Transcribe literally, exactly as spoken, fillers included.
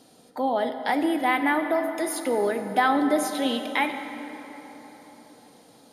call, Ali ran out of the store down the street and